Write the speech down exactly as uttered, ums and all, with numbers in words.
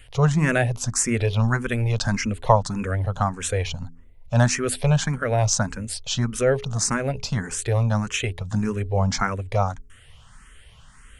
Georgiana had succeeded in riveting the attention of Carlton during her conversation, and as she was finishing her last sentence, she observed the silent tears stealing down the cheek of the newly born child of God.